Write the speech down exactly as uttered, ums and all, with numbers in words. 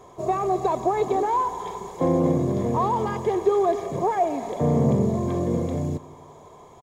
Fellas are breaking up. All I can do is praise it.